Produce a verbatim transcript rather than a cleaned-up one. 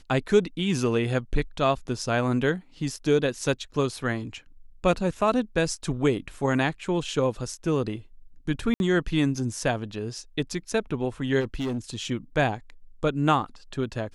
I could easily have picked off the Islander, he stood at such close range. But I thought it best to wait for an actual show of hostility. Between Europeans and savages, it's acceptable for Europeans to shoot back, but not to attack